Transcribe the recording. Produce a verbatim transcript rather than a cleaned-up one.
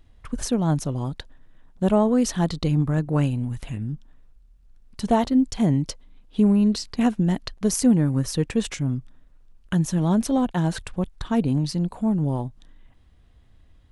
with Sir Launcelot, that always had Dame Bragwaine with him. To that intent he weened to have met the sooner with Sir Tristram, and Sir Launcelot asked what tidings in Cornwall.